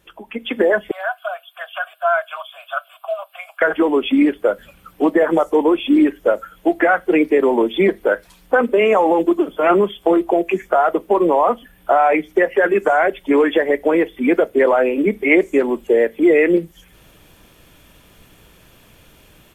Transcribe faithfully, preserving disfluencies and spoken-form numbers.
que tivessem essa especialidade, ou seja, assim como tem o cardiologista, o dermatologista, o gastroenterologista, também ao longo dos anos foi conquistado por nós a especialidade que hoje é reconhecida pela A N B, pelo C F M,